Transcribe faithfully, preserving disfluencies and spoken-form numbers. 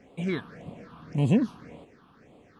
here. Mm-hmm.